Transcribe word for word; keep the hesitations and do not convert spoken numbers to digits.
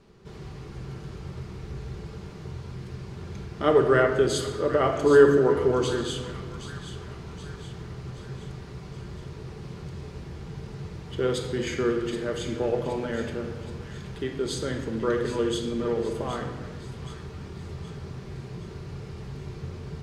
I would wrap this about three or four courses. Just to be sure that you have some bulk on there to keep this thing from breaking loose in the middle of the fight.